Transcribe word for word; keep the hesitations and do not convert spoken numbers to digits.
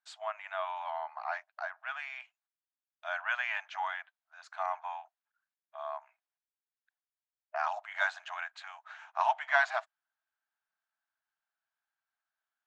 This one, you know, um, I, I really, I really enjoyed this combo. Um, I hope you guys enjoyed it too. I hope you guys have